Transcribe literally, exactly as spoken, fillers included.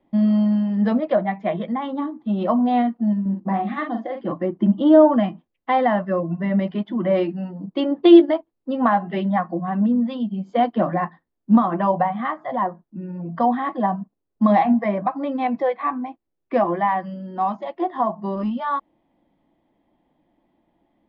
Ừm, giống như, kiểu, nhạc trẻ hiện nay nhá, thì ông nghe, ừm, bài hát nó sẽ, kiểu, về tình yêu này, hay là, kiểu, về mấy cái chủ đề, ừm, teen teen ấy. Nhưng mà về nhạc của Hòa Minzy thì sẽ, kiểu là, mở đầu bài hát sẽ là, ừm, câu hát là "Mời anh về Bắc Ninh em chơi thăm" ấy, kiểu là, nó sẽ kết hợp với, ơ